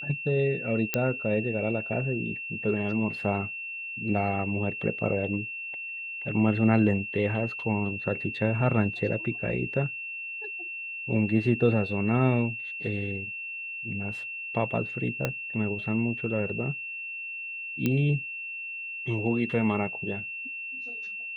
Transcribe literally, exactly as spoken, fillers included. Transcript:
Este, ahorita acabé de llegar a la casa y pues me almorzar. La mujer preparó el almuerzo unas lentejas con salchicha de ranchera picadita, un guisito sazonado, eh, unas papas fritas que me gustan mucho, la verdad, y un juguito de maracuyá.